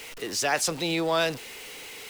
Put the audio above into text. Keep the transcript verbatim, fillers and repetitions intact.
Is that something you want